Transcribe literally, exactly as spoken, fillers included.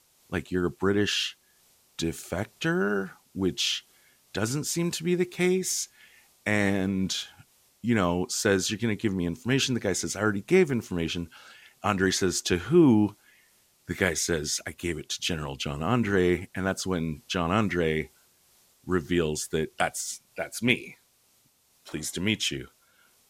like you're a British defector, which doesn't seem to be the case. And, you know, says, you're going to give me information. The guy says, I already gave information. Andre says, to who? The guy says, I gave it to General John Andre. And that's when John Andre reveals that that's, that's me. Pleased to meet you.